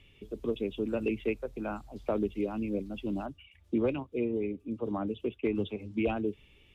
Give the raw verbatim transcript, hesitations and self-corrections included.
Este proceso es la ley seca que la establecida a nivel nacional. Y bueno, eh, informarles pues que los ejes viales